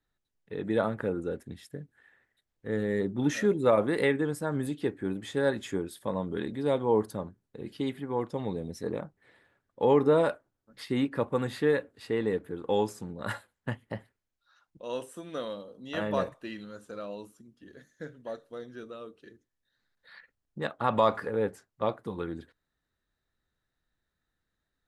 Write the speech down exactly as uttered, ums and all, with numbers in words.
E, biri Ankara'da zaten işte. E, buluşuyoruz abi. Evde mesela müzik yapıyoruz. Bir şeyler içiyoruz falan böyle. Güzel bir ortam. E, keyifli bir ortam oluyor mesela. Orada şeyi kapanışı şeyle yapıyoruz. Olsun'la. Olsun ama niye Aynen. bak değil mesela olsun ki? Bak bence daha okey. Ya, ha bak evet. Bak da olabilir.